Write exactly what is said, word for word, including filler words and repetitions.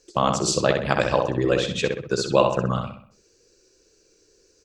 responses so they can have a healthy relationship with this wealth or money.